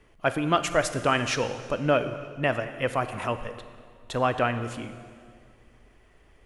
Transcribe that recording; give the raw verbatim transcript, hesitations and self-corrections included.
I've been much pressed to dine ashore, but no, never, if I can help it, till I dine with you.